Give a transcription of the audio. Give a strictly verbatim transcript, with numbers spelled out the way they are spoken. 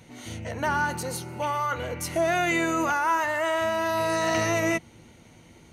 And I just wanna tell you I